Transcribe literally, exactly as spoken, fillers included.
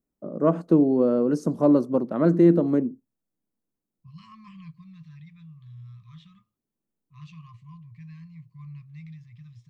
رحت و... ولسه مخلص برضه. عملت ايه؟ طمني. والله يا عم احنا كنا تقريبا آه، عشرة عشر افراد وكده يعني، وكنا بنجري زي كده في